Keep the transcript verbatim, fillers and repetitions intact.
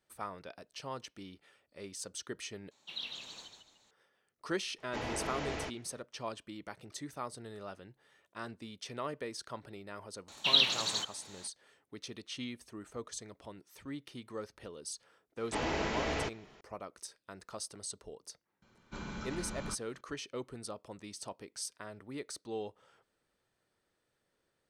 founder at Chargebee, a subscription. Krish and his founding team set up Chargebee back in two thousand eleven, and the Chennai-based company now has over five thousand customers, which it achieved through focusing upon three key growth pillars, those being marketing, product, and customer support. In this episode, Krish opens up on these topics, and we explore